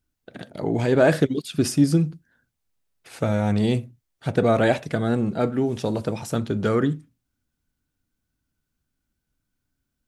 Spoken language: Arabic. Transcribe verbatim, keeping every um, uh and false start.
وهيبقى اخر ماتش في السيزون، فيعني ايه، هتبقى ريحت كمان قبله، وان شاء الله تبقى حسمت الدوري.